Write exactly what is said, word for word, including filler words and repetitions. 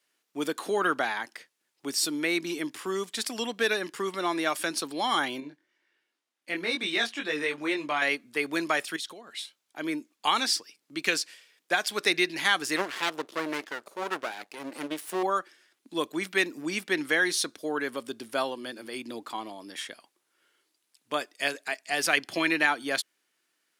with a quarterback, with some maybe improved, just a little bit of improvement on the offensive line, and maybe yesterday they win by they win by three scores. I mean, honestly, because that's what they didn't have is they don't have the playmaker quarterback. And and before, look, we've been we've been very supportive of the development of Aiden O'Connell on this show. But as, as I pointed out yesterday,